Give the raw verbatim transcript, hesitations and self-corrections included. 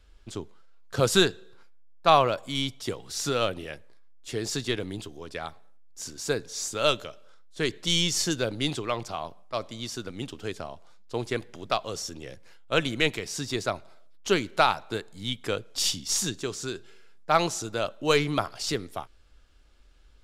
可是到了一九四二年，全世界的民主国家只剩十二个，所以第一次的民主浪潮到第一次的民主退潮中间不到二十年，而里面给世界上最大的一个启示就是当时的威玛宪法。